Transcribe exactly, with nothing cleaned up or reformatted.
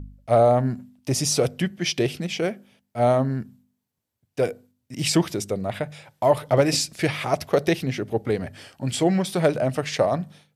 Ähm, das ist so ein typisch technische. Ähm, der, ich suche das dann nachher. Auch, aber das ist für hardcore technische Probleme. Und so musst du halt einfach schauen,